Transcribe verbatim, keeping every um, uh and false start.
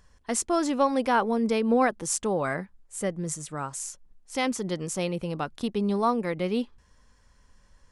"I suppose you've only got one day more at the store," said Missus Ross. "Samson didn't say anything about keeping you longer, did he?"